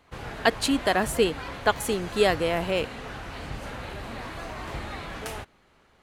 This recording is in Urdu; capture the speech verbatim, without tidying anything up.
اچھی طرح سے تقسیم کیا گیا ہے۔